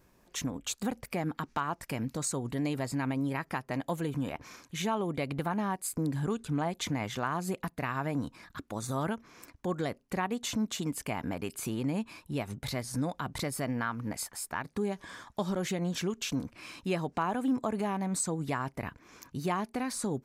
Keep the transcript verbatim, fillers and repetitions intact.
Čtvrtkem a pátkem, to jsou dny ve znamení raka, ten ovlivňuje žaludek, dvanáctník, hruď, mléčné žlázy a trávení. A pozor, podle tradiční čínské medicíny je v březnu, a březen nám dnes startuje, ohrožený žlučník. Jeho párovým orgánem jsou játra. Játra jsou